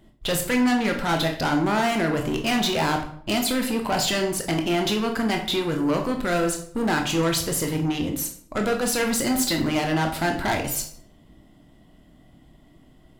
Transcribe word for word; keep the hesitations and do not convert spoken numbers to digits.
Just bring them your project online or with the Angie app, answer a few questions, and Angie will connect you with local pros who match your specific needs, or book a service instantly at an upfront price.